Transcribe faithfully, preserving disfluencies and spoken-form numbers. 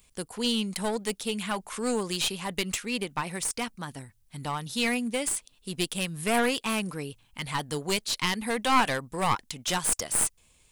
The queen told the king how cruelly she had been treated by her stepmother, and on hearing this, he became very angry and had the witch and her daughter brought to justice.